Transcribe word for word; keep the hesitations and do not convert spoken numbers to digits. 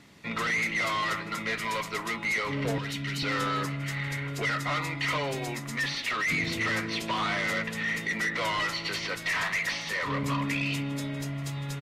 Graveyard in the middle of the Rubio Forest Preserve, where untold mysteries transpired in regards to satanic ceremony.